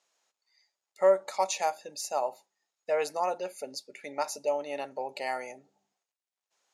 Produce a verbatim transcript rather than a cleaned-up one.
Per Kochav himself, there is not a difference between Macedonian and Bulgarian.